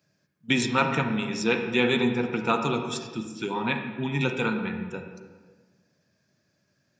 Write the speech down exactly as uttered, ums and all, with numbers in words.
Bismarck ammise di avere interpretato la Costituzione unilateralmente.